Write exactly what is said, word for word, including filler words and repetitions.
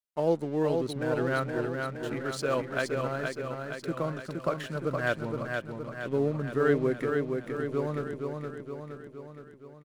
All the world was mad around her. She herself, agonized, took on the complexion of a mad woman, of a woman very wicked, a villain of the villain of the villain of the villain of the villain.